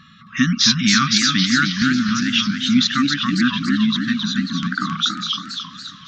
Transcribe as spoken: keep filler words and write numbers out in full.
Hence, he asks for European organization of newspapers, newspapers, and newspapers.